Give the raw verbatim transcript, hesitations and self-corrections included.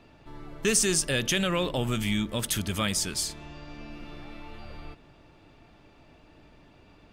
This is a general overview of two devices.